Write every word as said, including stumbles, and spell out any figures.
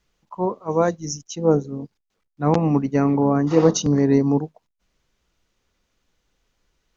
ko abagize ikibazo n'abo mu muryango wanjye bakinywereye mu rugo